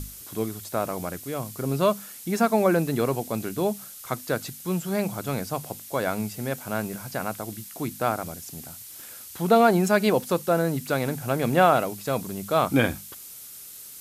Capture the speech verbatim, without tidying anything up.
부도덕의 소치다라고 말했고요. 그러면서 이 사건 관련된 여러 법관들도 각자 직분 수행 과정에서 법과 양심에 반하는 일을 하지 않았다고 믿고 있다라고 말했습니다. 부당한 인사 개입 없었다는 입장에는 변함이 없냐라고 기자가 물으니까 네.